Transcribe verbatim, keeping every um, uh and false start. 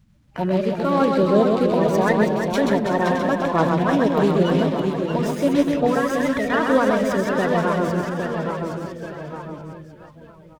America और Europe के बाजार में जो नकारात्मक भावनाएं उभरी हुई हैं, उससे मैं थोड़ा सा डरा हुआ महसूस कर रहा हूँ।